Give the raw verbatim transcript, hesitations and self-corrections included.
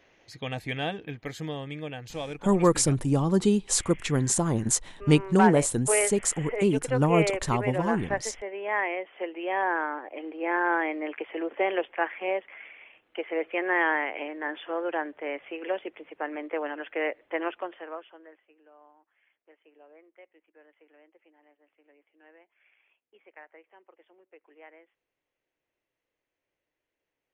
Her works on theology, scripture and science make no vale, less than pues, six or eight large octavo volumes. Ese día es el día, el día en el que se lucen los trajes que se vestían en Nansó durante siglos y principalmente, bueno, los que tenemos conservados son del siglo del siglo veinte, principios del siglo veinte, finales del siglo diecinueve, y se caracterizan porque son muy peculiares.